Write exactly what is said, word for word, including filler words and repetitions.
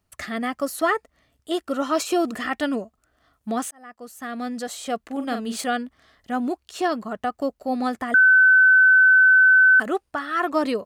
खानाको स्वाद एक रहस्योद्घाटन हो, मसलाको सामञ्जस्यपूर्ण मिश्रण र मुख्य घटकको कोमलताले सीमाहरू पार गऱ्यो।